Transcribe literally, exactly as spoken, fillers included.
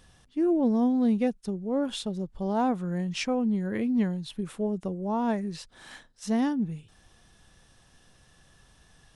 You will only get the worst of the palaver and showing your ignorance before the wise Zambi."